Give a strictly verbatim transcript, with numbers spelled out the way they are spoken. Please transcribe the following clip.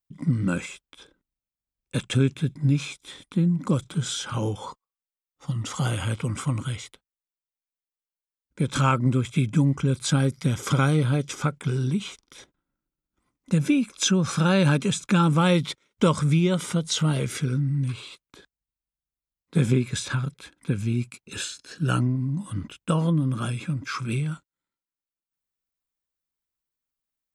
möcht. Er tötet nicht den Gotteshauch von Freiheit und von Recht. Wir tragen durch die dunkle Zeit der Freiheit Fackellicht. Der Weg zur Freiheit ist gar weit, doch wir verzweifeln nicht. Der Weg ist hart, der Weg ist lang und dornenreich und schwer.